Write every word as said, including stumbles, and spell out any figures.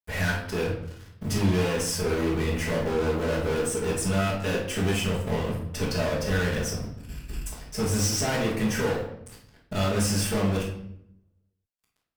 have to do this or you'll be in trouble or whatever. It's, it's not that traditional form of totalitarianism. So it's a society of control. Uh, this is from the